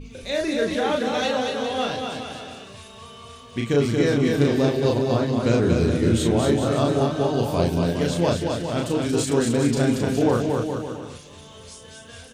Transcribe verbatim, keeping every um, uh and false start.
Andy, their job tonight don't want. Because again, we feel level I'm better than you, so I, I'm not qualified. Guess what? I've told you this story many times before.